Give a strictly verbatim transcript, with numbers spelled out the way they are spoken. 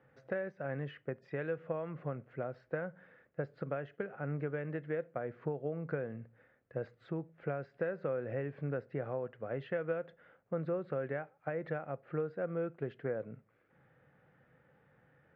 Pflaster ist eine spezielle Form von Pflaster, das zum Beispiel angewendet wird bei Furunkeln. Das Zugpflaster soll helfen, dass die Haut weicher wird, und so soll der Eiterabfluss ermöglicht werden.